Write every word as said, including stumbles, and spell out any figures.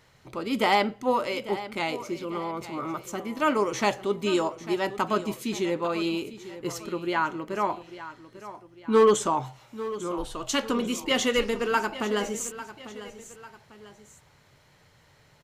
un po' di tempo e ok, si sono insomma ammazzati tra loro. Certo, oddio, diventa un po' difficile poi espropriarlo, però non lo so, non lo so. Certo mi dispiacerebbe per la Cappella Sistina.